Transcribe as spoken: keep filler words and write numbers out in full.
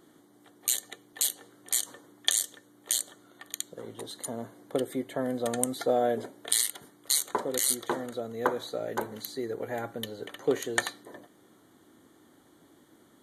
So you just kind of put a few turns on one side, put a few turns on the other side, and you can see that what happens is it pushes